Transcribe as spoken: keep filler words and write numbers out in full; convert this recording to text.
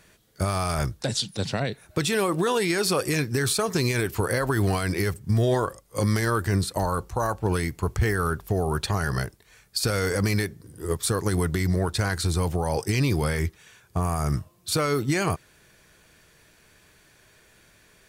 Uh, that's that's right. But, you know, it really is, a, it, there's something in it for everyone if more Americans are properly prepared for retirement. So, I mean, it certainly would be more taxes overall anyway. Um, so, yeah.